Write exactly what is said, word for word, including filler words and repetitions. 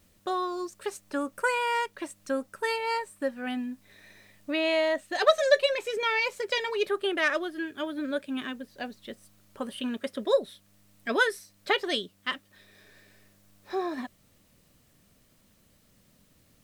bowls, crystal clear, crystal clear, Slytherin. Yes, I wasn't looking, Missus Norris. I don't know what you're talking about. I wasn't. I wasn't looking at. I was. I was just polishing the crystal balls. I was totally. Oh, that